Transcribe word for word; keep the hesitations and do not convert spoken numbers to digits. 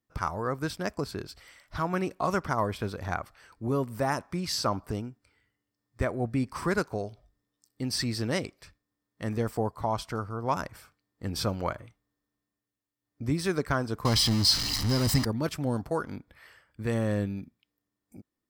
power of this necklace is. How many other powers does it have? Will that be something that will be critical in season eight and therefore cost her her life in some way? These are the kinds of questions that I think are much more important than